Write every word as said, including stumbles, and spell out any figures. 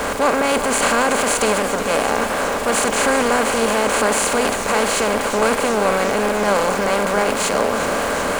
What made this harder for Stephen to bear was the true love he had for a sweet, patient, working woman in the mill named Rachel.